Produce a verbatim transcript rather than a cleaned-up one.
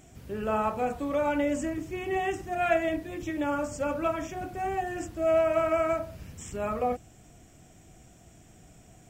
La pastura nel finestra e in piscina sa blanche testa, sa blanche